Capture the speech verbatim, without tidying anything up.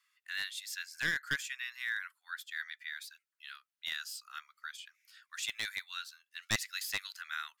And then she says, is there a Christian in here? And of course, Jeremy Pierce said, you know, yes, I'm a Christian. Or she knew he was, and, and basically singled him out